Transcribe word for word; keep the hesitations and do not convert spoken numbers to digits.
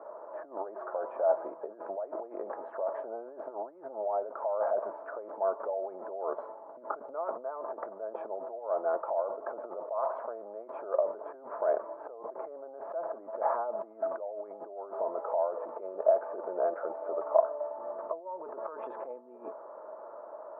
two race car chassis. It is lightweight in construction, and it is the reason why the car has its trademark gull-wing doors. You could not mount a conventional door on that car because of the box frame nature of the tube frame, so it became a necessity to have these gull-wing doors on the car to gain exit and entrance to the car. Along with the purchase came the